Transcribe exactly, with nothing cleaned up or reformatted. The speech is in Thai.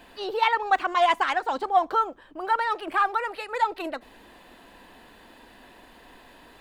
อีเหี้ยแล้วมึงมาทำไมอะสายตั้งสองชั่วโมงครึ่งมึงก็ไม่ต้องกินข้าวมึงก็ไม่ต้องกินไม่ต้องกินแต่